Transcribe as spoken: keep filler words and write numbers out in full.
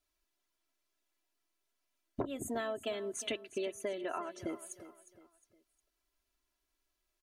He is now again strictly a solo artist.